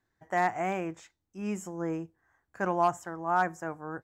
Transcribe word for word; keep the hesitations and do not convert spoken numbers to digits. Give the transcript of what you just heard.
at that age easily could have lost their lives over